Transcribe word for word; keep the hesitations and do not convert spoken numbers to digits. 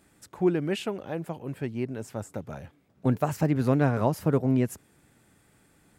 Coole Mischung einfach und für jeden ist was dabei. Und was war die besondere Herausforderung jetzt